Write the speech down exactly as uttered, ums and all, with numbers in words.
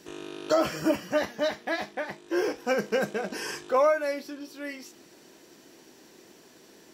Coronation Street.